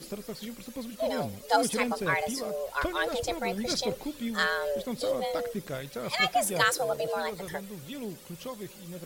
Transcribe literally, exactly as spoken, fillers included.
Stara tak się po prostu pozbyć problemu. Umyć ręce, piwa, to nie nasz problem. Inwestor kupił, zresztą cała taktyka i cała strategia zarządu wielu kluczowych i